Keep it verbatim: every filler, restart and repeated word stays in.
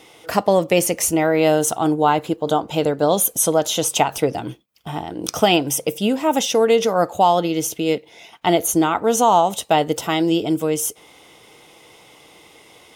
A couple of basic scenarios on why people don't pay their bills. So let's just chat through them. Um, claims. If you have a shortage or a quality dispute and it's not resolved by the time the invoice